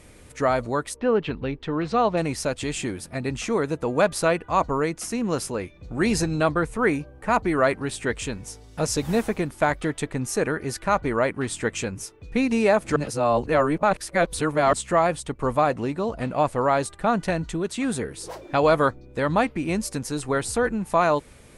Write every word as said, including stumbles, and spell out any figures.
Drive works diligently to resolve any such issues and ensure that the website operates seamlessly. Reason number three, copyright restrictions. A significant factor to consider is copyright restrictions. P D F strives to provide legal and authorized content to its users. However, there might be instances where certain files